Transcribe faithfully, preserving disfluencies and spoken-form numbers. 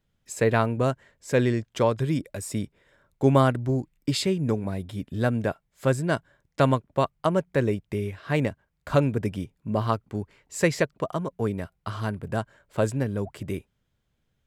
ꯁꯩꯔꯥꯡꯕ ꯁꯂꯤꯜ ꯆꯧꯙꯨꯔꯤ ꯑꯁꯤ ꯀꯨꯃꯥꯔꯕꯨ ꯏꯁꯩ ꯅꯣꯡꯃꯥꯏꯒꯤ ꯂꯝꯗ ꯐꯖꯅ ꯇꯝꯃꯛꯄ ꯑꯃꯠꯇ ꯂꯩꯇꯦ ꯍꯥꯏꯅ ꯈꯪꯕꯗꯒꯤ ꯃꯍꯥꯛꯄꯨ ꯁꯩꯁꯛꯄ ꯑꯃ ꯑꯣꯏꯅ ꯑꯍꯥꯟꯕꯗ ꯐꯖꯅ ꯂꯧꯈꯤꯗꯦ꯫